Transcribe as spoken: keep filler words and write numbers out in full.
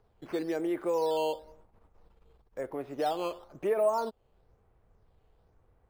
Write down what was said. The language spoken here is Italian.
che il mio amico, eh, come si chiama? Piero An